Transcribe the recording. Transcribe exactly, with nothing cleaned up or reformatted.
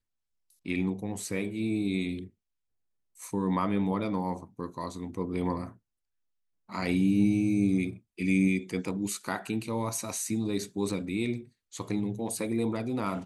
Ele não consegue formar memória nova por causa de um problema lá. Aí ele tenta buscar quem que é o assassino da esposa dele, só que ele não consegue lembrar de nada.